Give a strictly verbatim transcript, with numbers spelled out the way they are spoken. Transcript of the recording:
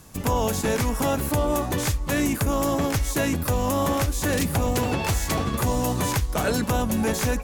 باشه رو حرفاش ای کاش ای کاش ای کاش کاش قلبم بشه